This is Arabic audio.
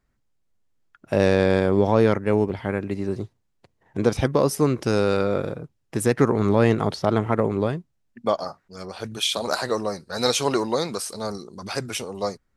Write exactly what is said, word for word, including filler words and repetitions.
أه واغير جو بالحاجة الجديدة دي. انت بتحب اصلا ت... تذاكر اونلاين او تتعلم حاجة اونلاين؟ لا، ما بحبش اعمل اي حاجه اونلاين، مع ان انا شغلي اونلاين، بس انا ما بحبش الاونلاين.